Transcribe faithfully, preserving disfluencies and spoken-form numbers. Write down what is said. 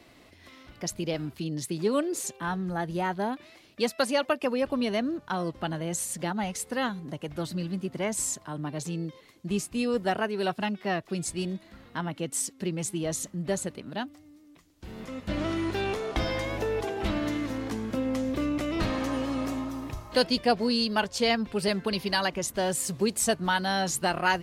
que estirem fins dilluns amb la Diada, i especial perquè avui acomiadem el Penedès Gamma Extra d'aquest dos mil vint-i-tres, el magazín d'estiu de Ràdio Vilafranca, coincidint amb aquests primers dies de setembre. Tot i que avui marxem, posem punt i final a aquestes vuit setmanes de ràdio